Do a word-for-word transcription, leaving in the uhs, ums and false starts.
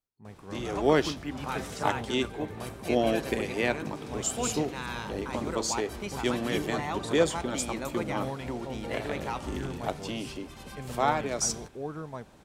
Dia hoje, aqui com o terreno Mato Grosso do Sul, e aí quando você filma um evento do peso que nós estamos filmando, é, que atinge várias